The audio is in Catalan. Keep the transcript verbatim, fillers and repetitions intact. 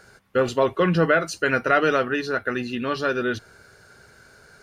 Pels balcons oberts penetrava la brisa caliginosa de les nits.